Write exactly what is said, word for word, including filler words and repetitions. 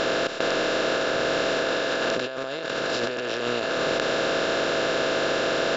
для моих сбережений.